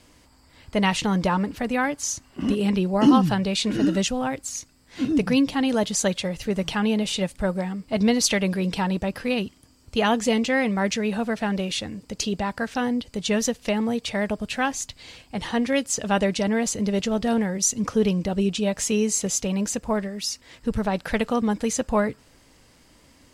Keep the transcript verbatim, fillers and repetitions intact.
the National Endowment for the Arts, the Andy Warhol Foundation for the Visual Arts, the Greene County Legislature through the County Initiative Program, administered in Greene County by CREATE, the Alexander and Marjorie Hover Foundation, the T. Backer Fund, the Joseph Family Charitable Trust, and hundreds of other generous individual donors, including W G X C's sustaining supporters, who provide critical monthly support